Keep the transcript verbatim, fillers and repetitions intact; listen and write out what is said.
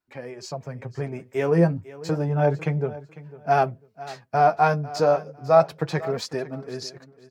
okay, is something completely alien to the United Kingdom. Um, uh, and uh, that particular statement is